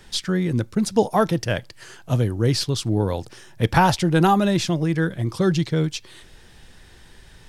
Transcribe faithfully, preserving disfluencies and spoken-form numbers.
history and the principal architect of a raceless world, a pastor, denominational leader, and clergy coach.